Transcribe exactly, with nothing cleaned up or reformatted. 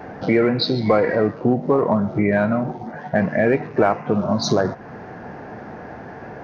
appearances by Al Kooper on piano and Eric Clapton on slide.